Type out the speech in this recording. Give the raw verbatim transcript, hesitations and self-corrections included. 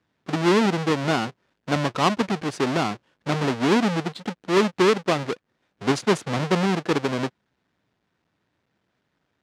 இப்படியே இருந்தோம்னா நம்ம காம்படிட்டர்ஸ் எல்லாம் நம்மளை ஏறி மிதிச்சுட்டு போயிட்டே இருப்பாங்க. பிசினஸ் மந்தமே இருக்கிறது நினைச்சு